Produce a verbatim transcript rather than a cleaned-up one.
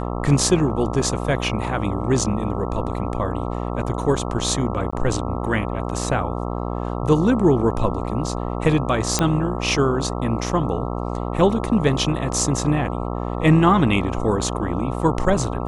considerable disaffection having arisen in the Republican Party at the course pursued by President Grant at the South, the Liberal Republicans, headed by Sumner, Schurz, and Trumbull, held a convention at Cincinnati and nominated Horace Greeley for president.